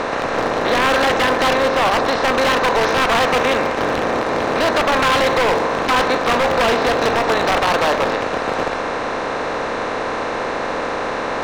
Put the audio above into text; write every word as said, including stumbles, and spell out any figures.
यहाँहरूलाई जानकारी छ अस्ति संविधानको घोषणा भएको दिन नेकपा मालेको पार्टी प्रमुखको हैसियतले म पनि दरबार गएको थिएँ।